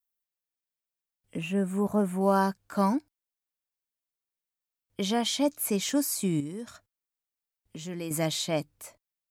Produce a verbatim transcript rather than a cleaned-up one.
Je vous revois quand? J'achète ces chaussures. Je les achète.